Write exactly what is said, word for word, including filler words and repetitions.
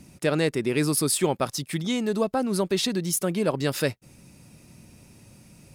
Internet et des réseaux sociaux en particulier ne doit pas nous empêcher de distinguer leurs bienfaits.